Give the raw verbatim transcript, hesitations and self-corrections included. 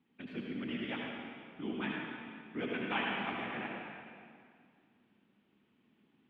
หนังสือพิมพ์วันนี้หรือยังรู้ไหมเรื่องนั้นได้ทำยังไงก็ได้